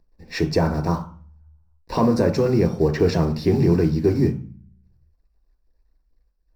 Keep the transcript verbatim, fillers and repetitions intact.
是加拿大。他们在专列火车上停留了一个月。